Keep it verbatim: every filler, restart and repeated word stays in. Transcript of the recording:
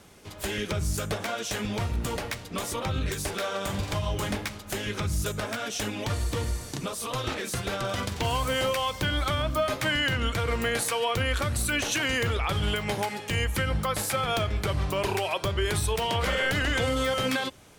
في غزة هاشم واكتب نصر الإسلام قاوم، في غزة هاشم واكتب نصر الإسلام. طائرات الأبابيل ارمي صواريخك سجيل، علمهم كيف القسام دب الرعب بإسرائيل.